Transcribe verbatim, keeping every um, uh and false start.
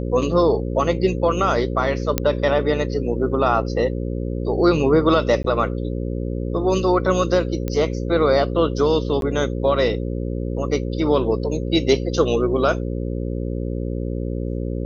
বন্ধু, অনেকদিন পর না এই পাইরেটস অফ দ্য ক্যারিবিয়ানের যে মুভিগুলো আছে, তো ওই মুভিগুলো দেখলাম আর কি। তো বন্ধু, ওটার মধ্যে আর কি জ্যাক স্প্যারো এত জোস অভিনয় করে, তোমাকে কি বলবো। তুমি কি দেখেছো মুভিগুলা?